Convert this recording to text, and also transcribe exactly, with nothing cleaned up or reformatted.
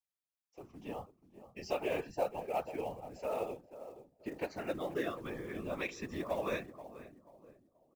Ça faut dire. Et ça vérifie sa température. Et ça, euh, personne l'a demandé, hein, mais un mec s'est dit, en vrai,